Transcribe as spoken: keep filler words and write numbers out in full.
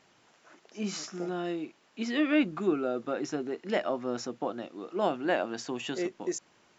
is like is very very good lah but is a lack of a support network lot of lack of a social support